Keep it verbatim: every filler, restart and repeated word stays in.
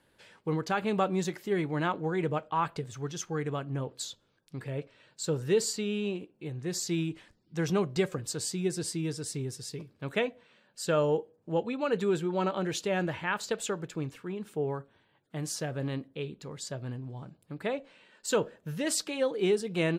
When we're talking about music theory, we're not worried about octaves. We're just worried about notes, okay? So this C and this C, there's no difference. A C is a C is a C is a C, okay? So what we want to do is we want to understand the half steps are between three and four and seven and eight or seven and one, okay? So this scale is, again,